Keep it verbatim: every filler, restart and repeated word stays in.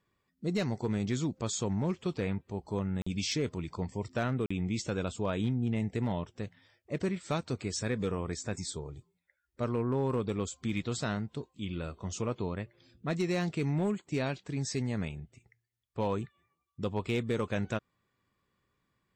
Vediamo come Gesù passò molto tempo con i discepoli, confortandoli in vista della sua imminente morte e per il fatto che sarebbero restati soli. Parlò loro dello Spirito Santo, il Consolatore, ma diede anche molti altri insegnamenti. Poi, dopo che ebbero cantato